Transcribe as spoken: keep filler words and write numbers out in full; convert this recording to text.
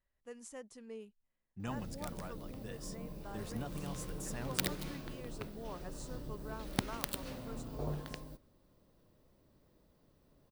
then said to me, "No one's got a ride like this. There's nothing else that sounds like it." For three years and more has circled round the mount on the first horse.